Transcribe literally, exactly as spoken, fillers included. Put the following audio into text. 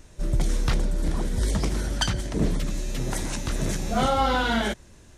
Nine.